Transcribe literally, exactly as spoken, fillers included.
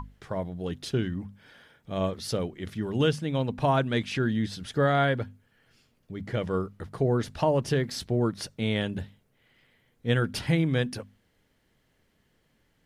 probably two. Uh, so if you're listening on the pod, make sure you subscribe. We cover, of course, politics, sports, and entertainment